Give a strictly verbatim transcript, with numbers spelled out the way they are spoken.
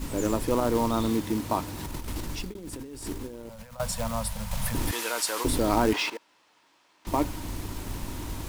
care la fel are un anumit impact. Și bineînțeles, relația noastră cu Federația Rusă are și impact.